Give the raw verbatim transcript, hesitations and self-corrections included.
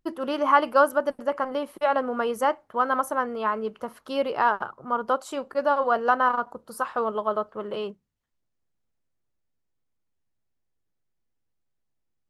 تقولي لي هل الجواز بدري ده كان ليه فعلا مميزات، وانا مثلا يعني بتفكيري آه، مرضتش وكده، ولا انا كنت صح ولا غلط ولا ايه؟